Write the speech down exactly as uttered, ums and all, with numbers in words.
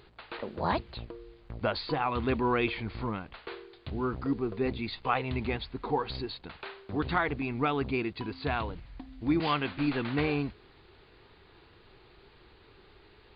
The what? The Salad Liberation Front. We're a group of veggies fighting against the court system. We're tired of being relegated to the salad. We want to be the main